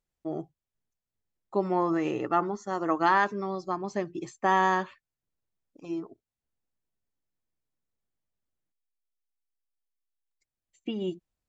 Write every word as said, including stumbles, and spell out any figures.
como de vamos a drogarnos, vamos a enfiestar. eh, sí,